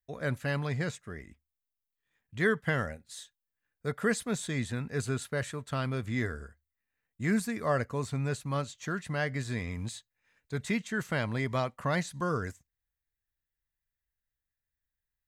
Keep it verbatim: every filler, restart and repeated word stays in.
and family history. Dear parents, the Christmas season is a special time of year. Use the articles in this month's church magazines to teach your family about Christ's birth